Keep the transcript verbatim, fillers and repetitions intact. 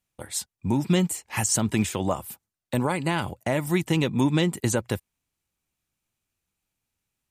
Movement has something she'll love. And right now, everything at Movement is up to